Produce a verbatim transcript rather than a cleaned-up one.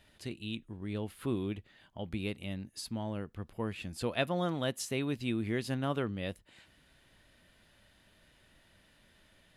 to eat real food, albeit in smaller proportions. So Evelyn, let's stay with you. Here's another myth.